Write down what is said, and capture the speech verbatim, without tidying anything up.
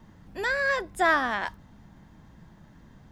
น่าจะ